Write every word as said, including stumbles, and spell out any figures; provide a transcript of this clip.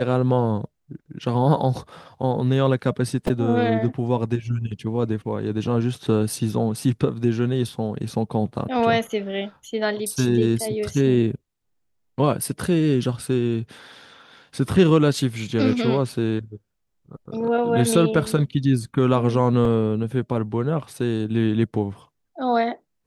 Généralement, genre en, en- en ayant la capacité de, de Ouais, pouvoir déjeuner, tu vois, des fois, il y a des gens juste, euh, s'ils ont, s'ils peuvent déjeuner, ils sont, ils sont contents, tu ouais, vois. c'est vrai. C'est dans les petits C'est, c'est détails aussi. très, ouais, c'est très, genre, c'est, c'est très relatif, je dirais, tu Mhm. vois. C'est Ouais, ouais, les seules mais personnes qui disent que oui. l'argent ne, ne fait pas le bonheur, c'est les, les pauvres. Ouais.